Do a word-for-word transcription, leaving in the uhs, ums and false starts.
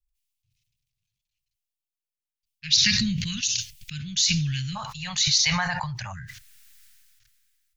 Està compost per un simulador i un sistema de control.